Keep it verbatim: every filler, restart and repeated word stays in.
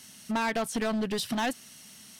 Maar dat ze dan er dus vanuit